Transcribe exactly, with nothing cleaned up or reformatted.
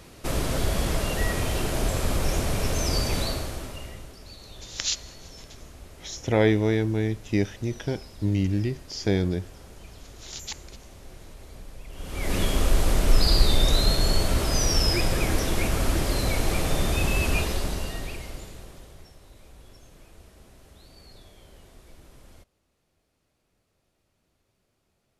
Встраиваемая техника, милли, цены.